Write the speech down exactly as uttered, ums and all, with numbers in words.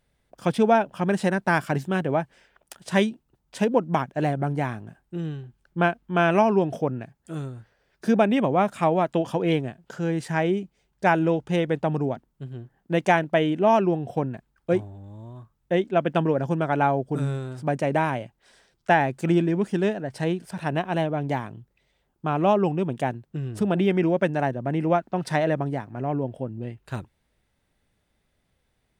เขาเชื่อว่าเขาไม่ได้ใช้หน้าตาคาริสมาแต่ว่าใช้ใช้บทบาทอะไรบางอย่างอ่ะมามาล่อลวงคนอ่ะเออคือบันนี่บอกว่าเขาอ่ะตัวเขาเองอ่ะเคยใช้การโรลเพลย์เป็นตำรวจในการไปล่อลวงคนอ่ะเอ้ยเอ้ยเราเป็นตำรวจนะคุณมากับเราคุณสบายใจได้แต่กรีนริเวอร์คิลเลอร์ใช้สถานะอะไรบางอย่างมาล่อลวงด้วยเหมือนกันซึ่งบันนี่ยังไม่รู้ว่าเป็นอะไรแต่บันนี่รู้ว่าต้องใช้อะไรบางอย่างมาล่อลวงคนเว้ยครับ